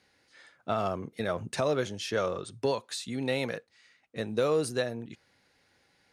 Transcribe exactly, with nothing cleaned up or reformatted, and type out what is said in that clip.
um, you know, television shows, books, you name it. And those then